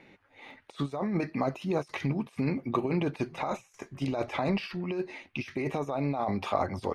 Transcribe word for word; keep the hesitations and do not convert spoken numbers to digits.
Zusammen mit Matthias Knutzen gründete Tast die Lateinschule, die später seinen Namen tragen soll.